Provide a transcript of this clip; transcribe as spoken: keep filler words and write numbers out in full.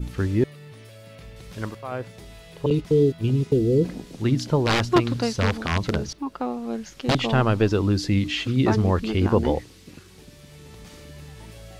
for you. And number five, playful, meaningful work leads to lasting self-confidence. Each time I visit Lucy, she is more capable.